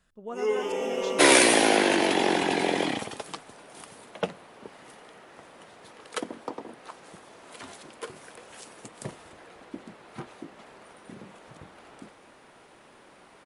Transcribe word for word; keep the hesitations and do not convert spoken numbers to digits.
But what other explanation?